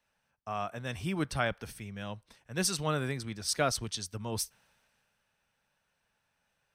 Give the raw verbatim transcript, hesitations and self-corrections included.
Uh, and then he would tie up the female. And this is one of the things we discuss, which is the most